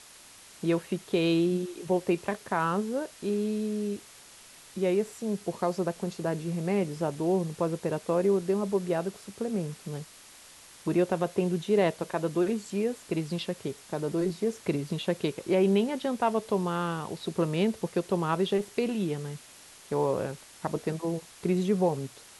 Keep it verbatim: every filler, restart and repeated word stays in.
E eu fiquei voltei pra casa e e aí, assim, por causa da quantidade de remédios, a dor no pós-operatório, eu dei uma bobeada com o suplemento, né. Por eu estava tendo direto, a cada dois dias, crise de enxaqueca, cada dois dias, crise de enxaqueca. E aí nem adiantava tomar o suplemento, porque eu tomava e já expelia, né, que eu, eh, acabo tendo crise de vômito.